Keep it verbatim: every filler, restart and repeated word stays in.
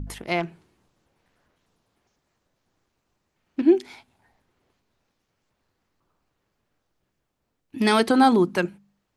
quatro, é. Uhum. Não, eu tô na luta.